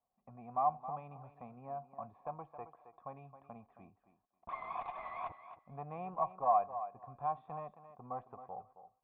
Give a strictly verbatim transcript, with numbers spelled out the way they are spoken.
in the Imam Khomeini Hussainiya on December sixth, twenty twenty-three. In the name of God, the Compassionate, the Merciful.